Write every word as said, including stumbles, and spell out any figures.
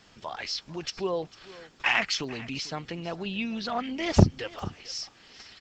device, which will actually be something that we use on this device.